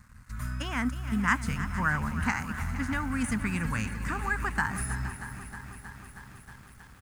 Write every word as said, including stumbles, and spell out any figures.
and a matching four oh one k. There's no reason for you to wait. Come work with us.